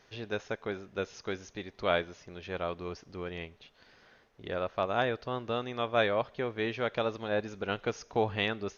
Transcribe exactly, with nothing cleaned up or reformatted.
dessa coisa, dessas coisas espirituais, assim, no geral do, do Oriente. E ela fala, ah, eu tô andando em Nova York e eu vejo aquelas mulheres brancas correndo